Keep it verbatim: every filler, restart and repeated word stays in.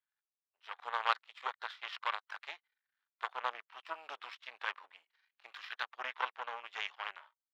যখন আমার কিছু একটা শেষ করার থাকে তখন আমি প্রচন্ড দুশ্চিন্তায় ভুগি, কিন্তু সেটা পরিকল্পনা অনুযায়ী হয় না।